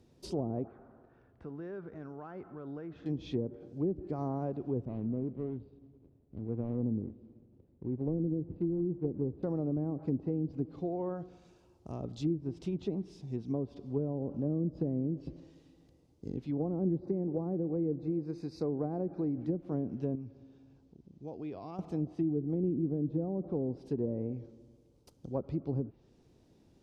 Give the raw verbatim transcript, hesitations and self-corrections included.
it's like to live in right relationship with God, with our neighbors, and with our enemies. We've learned in this series that the Sermon on the Mount contains the core of Jesus' teachings, his most well-known sayings. If you want to understand why the way of Jesus is so radically different than what we often see with many evangelicals today, what people have